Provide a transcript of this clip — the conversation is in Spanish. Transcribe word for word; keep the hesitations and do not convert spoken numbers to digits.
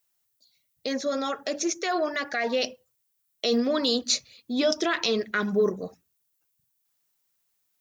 En su honor existe una calle en Múnich y otra en Hamburgo.